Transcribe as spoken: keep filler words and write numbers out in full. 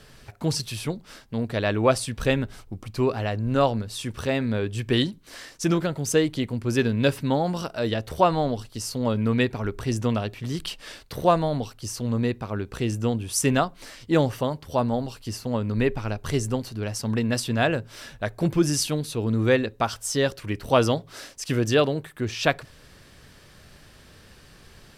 Constitution, donc à la loi suprême ou plutôt à la norme suprême du pays. C'est donc un conseil qui est composé de neuf membres. Il y a trois membres qui sont nommés par le président de la République, trois membres qui sont nommés par le président du Sénat et enfin trois membres qui sont nommés par la présidente de l'Assemblée nationale. La composition se renouvelle par tiers tous les trois ans, ce qui veut dire donc que chaque